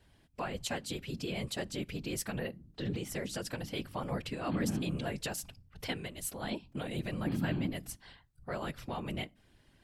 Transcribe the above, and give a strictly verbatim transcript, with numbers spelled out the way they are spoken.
by ChatGPT, and ChatGPT is gonna do research that's gonna take one or two hours mm-hmm. in like just ten minutes, like not even like five minutes or like one minute.